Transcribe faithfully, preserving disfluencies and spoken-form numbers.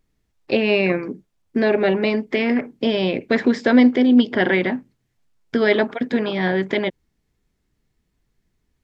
Eh, Normalmente, eh, pues justamente en mi carrera tuve la oportunidad de tener